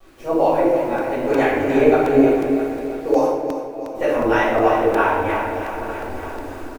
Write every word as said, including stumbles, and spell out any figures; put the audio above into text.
เขาบอกให้เป็นตัวอย่างที่ดีกับตัวจะทำลายตลอดเวลาอย่างเงี้ย